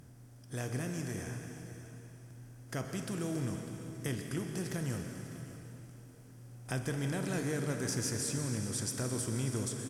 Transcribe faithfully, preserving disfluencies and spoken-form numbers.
La gran idea. Capítulo uno. El Club del Cañón. Al terminar la guerra de secesión en los Estados Unidos,